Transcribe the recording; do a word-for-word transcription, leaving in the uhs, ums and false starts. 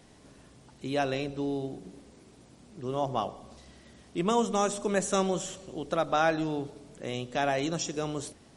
e além do, do normal. Irmãos, nós começamos o trabalho em Caraí, nós chegamos